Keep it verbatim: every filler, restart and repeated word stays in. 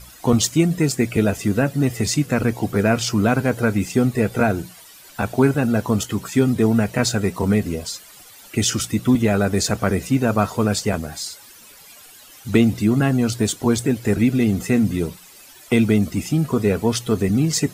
Conscientes de que la ciudad necesita recuperar su larga tradición teatral, acuerdan la construcción de una casa de comedias, que sustituya a la desaparecida Bajo las Llamas. veintiún años después del terrible incendio, el veinticinco de agosto de mil setecientos